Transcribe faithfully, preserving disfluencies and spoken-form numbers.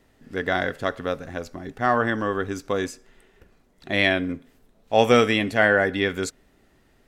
the guy I've talked about that has my power hammer over his place. And although the entire idea of this